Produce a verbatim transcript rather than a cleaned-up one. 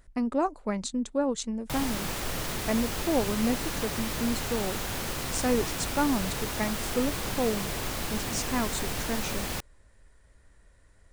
and Gluck went and dwelt in the valley, and the poor were never driven from his door, so that his barns became full of corn, and his house of treasure.